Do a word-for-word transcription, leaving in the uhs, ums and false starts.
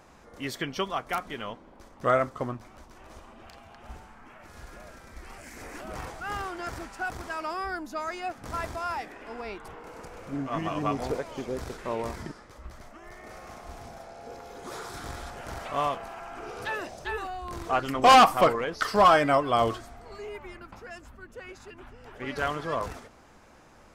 You can jump that gap, you know. Right, I'm coming. Oh, not so tough without arms, are you? High five. Oh, wait. You really uh, need to activate the power. Oh. I don't know what oh, the power is. Crying out loud. Are you down as well?